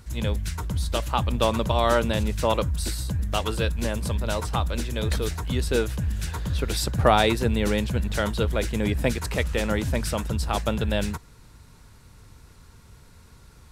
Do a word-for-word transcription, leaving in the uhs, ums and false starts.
you know, stuff happened on the bar, and then you thought it was, that was it, and then something else happened, you know. So the use of sort of surprise in the arrangement in terms of, like, you know, you think it's kicked in or you think something's happened, and then